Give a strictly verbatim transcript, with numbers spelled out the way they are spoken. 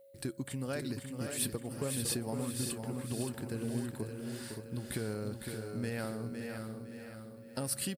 aucune règle, aucune règle, tu sais pas pourquoi, mais c'est vraiment le truc le plus drôle que t'as jamais vu, quoi. Donc, euh, mais un, mais un, un script